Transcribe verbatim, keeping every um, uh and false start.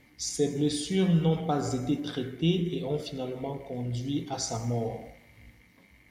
Ses blessures n'ont pas été traitées et ont finalement conduit à sa mort.